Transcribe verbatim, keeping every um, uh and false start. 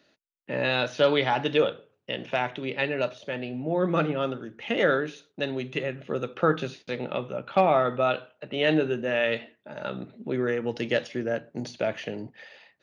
Uh, so we had to do it. In fact, we ended up spending more money on the repairs than we did for the purchasing of the car. But at the end of the day, um, we were able to get through that inspection